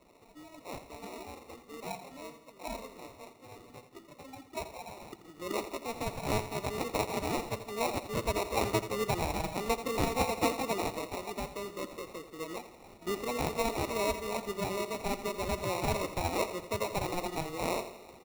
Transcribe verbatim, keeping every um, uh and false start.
दूसरे